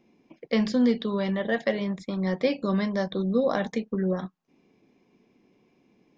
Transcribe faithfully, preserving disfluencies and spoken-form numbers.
Entzun dituen erreferentziengatik gomendatu du artikulua.